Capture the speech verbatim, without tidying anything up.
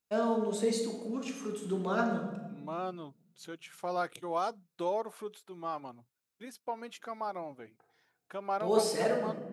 Não, não sei se tu curte frutos do mar, mano. Mano, se eu te falar que eu adoro frutos do mar, mano. Principalmente camarão, velho. Camarão. Pô, sério, mano?